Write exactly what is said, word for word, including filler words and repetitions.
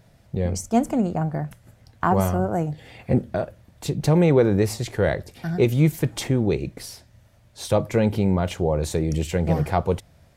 yeah. your skin's going to get younger. Absolutely. Wow. And uh, t tell me whether this is correct. Uh-huh. If you, for two weeks, stop drinking much water, so you're just drinking yeah. a cup or two